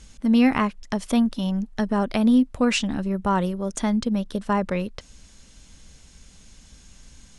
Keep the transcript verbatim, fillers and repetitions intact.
The mere act of thinking about any portion of your body will tend to make it vibrate.